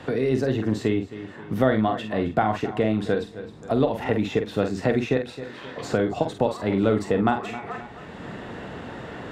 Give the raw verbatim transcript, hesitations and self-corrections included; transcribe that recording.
It is, as you can see, very much a battleship game, so it's a lot of heavy ships versus heavy ships. So Hotspots, a low tier match.